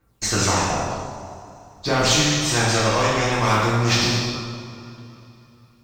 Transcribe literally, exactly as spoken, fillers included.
استزاده. جمشید زمزمه‌هایی بین مردم میشنید.